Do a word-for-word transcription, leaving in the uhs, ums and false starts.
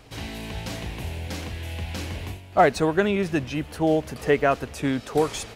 All right, so we're going to use the Jeep tool to take out the two Torx